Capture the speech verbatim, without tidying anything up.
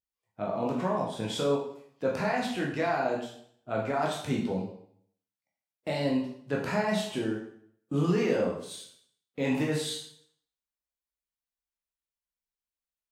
uh, on the cross. And so the pastor guides uh, God's people, and the pastor lives in this